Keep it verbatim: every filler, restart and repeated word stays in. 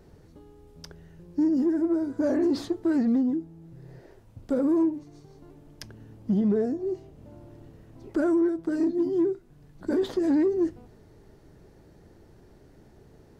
Не намагались под меню. Павел внимание. Павла под меню. Костарина.